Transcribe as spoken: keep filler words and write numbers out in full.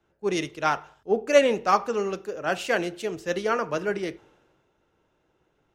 கூறியிருக்கிறார். உக்ரைனின் தாக்குதல்களுக்கு ரஷ்யா நிச்சயம் சரியான பதிலடியை